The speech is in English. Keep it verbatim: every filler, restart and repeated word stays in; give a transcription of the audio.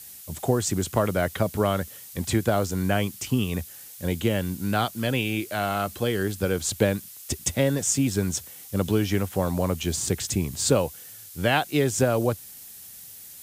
Of course, he was part of that Cup run in two thousand nineteen. And again, not many uh, players that have spent t- ten seasons in a Blues uniform, one of just sixteen. So that is uh, what